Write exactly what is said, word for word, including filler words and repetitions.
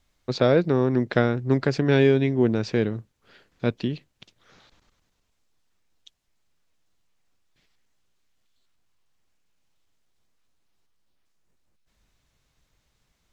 ¿No sabes? No, nunca, nunca se me ha ido ninguna cero. ¿A ti?